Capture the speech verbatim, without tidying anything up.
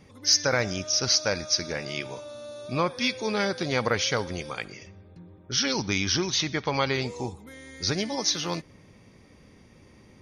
Сторониться стали цыгане его. Но Пику на это не обращал внимания. Жил да и жил себе помаленьку. Занимался же он